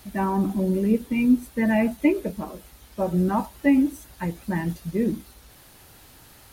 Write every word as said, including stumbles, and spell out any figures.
down only things that I think about, but not things I plan to do.